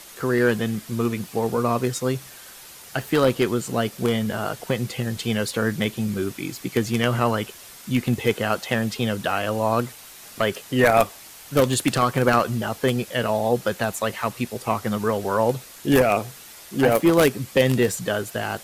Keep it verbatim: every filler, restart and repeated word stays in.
career and then moving forward, obviously. I feel like it was like when uh, Quentin Tarantino started making movies, because you know how like you can pick out Tarantino dialogue, like yeah, they'll just be talking about nothing at all, but that's like how people talk in the real world. Yeah, yeah. I feel like Bendis does that